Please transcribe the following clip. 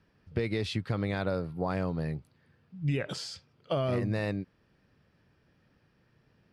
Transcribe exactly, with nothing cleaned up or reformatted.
big issue coming out of Wyoming. Yes. Um, and then